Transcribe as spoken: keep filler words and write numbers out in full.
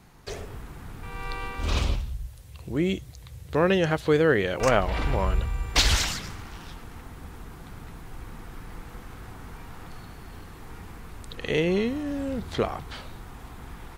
We... We're not even halfway there yet. Wow, come on. And... flop.